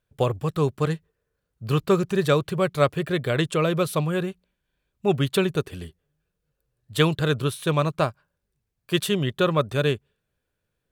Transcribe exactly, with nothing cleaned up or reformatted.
ପର୍ବତ ଉପରେ ଦ୍ରୁତଗତିରେ ଯାଉଥିବା ଟ୍ରାଫିକ୍‌ରେ ଗାଡ଼ି ଚଳାଇବା ସମୟରେ ମୁଁ ବିଚଳିତ ଥିଲି, ଯେଉଁଠାରେ ଦୃଶ୍ୟମାନତା କିଛି ମିଟର ମଧ୍ୟରେ